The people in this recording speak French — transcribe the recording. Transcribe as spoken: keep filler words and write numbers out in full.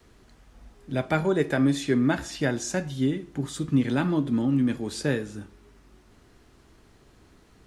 La parole est à Monsieur Martial Saddier, pour soutenir l'amendement numéro seize.